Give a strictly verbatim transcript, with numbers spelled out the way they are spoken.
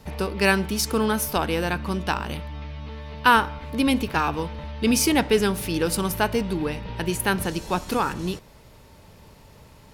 garantiscono una storia da raccontare. Ah, dimenticavo, le missioni appese a un filo sono state due, a distanza di quattro anni,